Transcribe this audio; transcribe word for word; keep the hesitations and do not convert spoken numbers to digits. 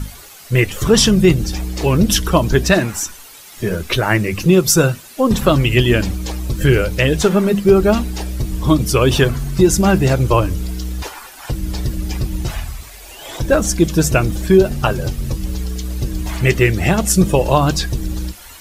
Mit frischem Wind und Kompetenz. Für kleine Knirpse und Familien. Für ältere Mitbürger und solche, die es mal werden wollen. Das gibt es dann für alle. Mit dem Herzen vor Ort